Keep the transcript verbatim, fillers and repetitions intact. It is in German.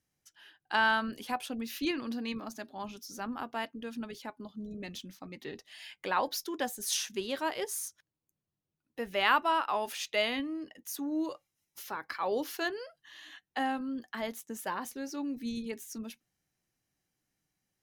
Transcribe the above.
Ähm, ich habe schon mit vielen Unternehmen aus der Branche zusammenarbeiten dürfen, aber ich habe noch nie Menschen vermittelt. Glaubst du, dass es schwerer ist, Bewerber auf Stellen zu verkaufen, ähm, als eine SaaS-Lösung, wie jetzt zum Beispiel